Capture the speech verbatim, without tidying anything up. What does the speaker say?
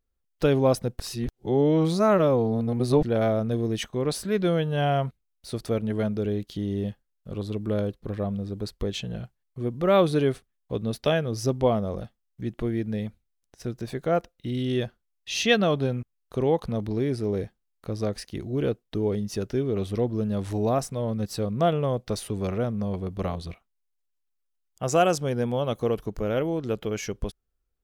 Та й, власне, псів. У Zara для невеличкого розслідування софтверні вендори, які розробляють програмне забезпечення веб-браузерів, одностайно забанили відповідний сертифікат і ще на один крок наблизили казахський уряд до ініціативи розроблення власного національного та суверенного веб-браузера. А зараз ми йдемо на коротку перерву для того, щоб